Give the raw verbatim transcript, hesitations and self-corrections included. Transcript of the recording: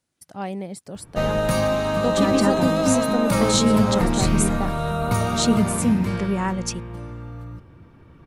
aineistosta. Toki Miisa tunnistanut, että she had judged herself. She had seen the reality.